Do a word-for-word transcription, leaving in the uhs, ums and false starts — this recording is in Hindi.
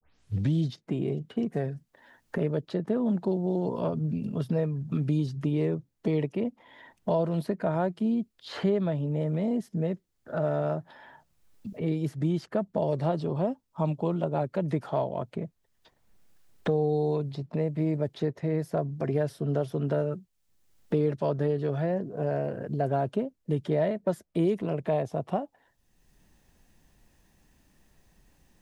बीज दिए, ठीक है। कई बच्चे थे उनको वो अ, उसने बीज दिए पेड़ के, और उनसे कहा कि छह महीने में इसमें अ, इस बीज का पौधा जो है हमको लगाकर दिखाओ आके। तो जितने भी बच्चे थे सब बढ़िया सुंदर सुंदर पेड़ पौधे जो है अ, लगा के लेके आए। बस एक लड़का ऐसा था।